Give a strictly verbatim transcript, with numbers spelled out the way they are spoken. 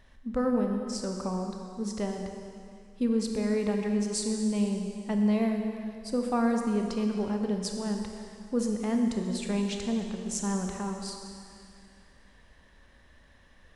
Berwin, so-called, was dead. He was buried under his assumed name, and there, so far as the obtainable evidence went, was an end to the strange tenant of the silent house.